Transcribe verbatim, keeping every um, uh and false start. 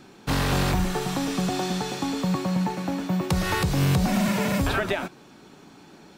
Sprint down.